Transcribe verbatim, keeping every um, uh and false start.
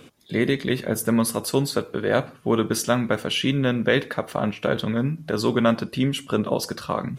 Lediglich als Demonstrationswettbewerb wurde bislang bei verschiedenen Weltcup-Veranstaltungen der sogenannte Teamsprint ausgetragen.